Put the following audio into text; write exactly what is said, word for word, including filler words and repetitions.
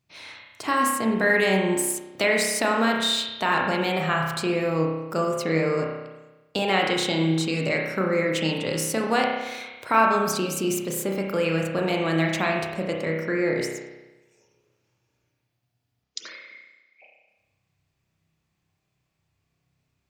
Tasks and burdens. There's so much that women have to go through in addition to their career changes. So what problems do you see specifically with women when they're trying to pivot their careers?